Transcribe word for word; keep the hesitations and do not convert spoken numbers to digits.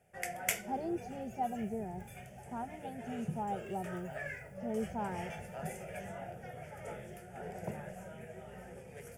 Heading two seven zero, climb and maintain flight level thirty-five.